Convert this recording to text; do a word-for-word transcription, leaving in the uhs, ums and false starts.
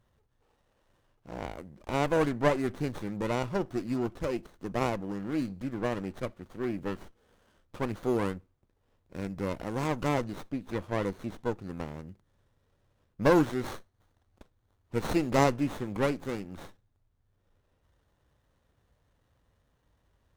Uh, I've already brought your attention, but I hope that you will take the Bible and read Deuteronomy chapter three, verse twenty-four, and, and uh, allow God to speak to your heart as he's spoken to mine. Moses has seen God do some great things.